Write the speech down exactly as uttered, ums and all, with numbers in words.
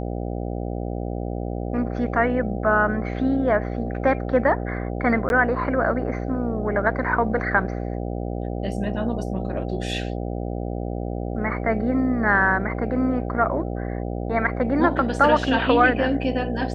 انتي طيب، آم، في في كتاب كده كانوا بيقولوا عليه حلو قوي، اسمه لغات الحب الخمس. سمعت عنه بس ما قرأتوش. محتاجين آه، محتاجين نقرأه، يعني محتاجين ممكن بس نتطوق رشحي لي للحوار ده. كام كتاب نفس